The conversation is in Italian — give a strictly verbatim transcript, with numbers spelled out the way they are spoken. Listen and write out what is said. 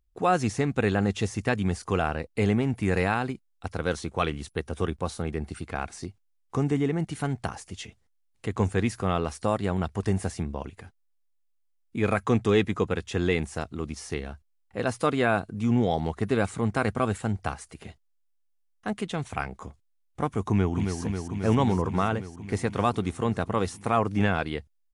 quasi sempre la necessità di mescolare elementi reali, attraverso i quali gli spettatori possono identificarsi, con degli elementi fantastici, che conferiscono alla storia una potenza simbolica. Il racconto epico per eccellenza, l'Odissea, è la storia di un uomo che deve affrontare prove fantastiche. Anche Gianfranco, proprio come Ulisse, è un uomo normale che si è trovato di fronte a prove straordinarie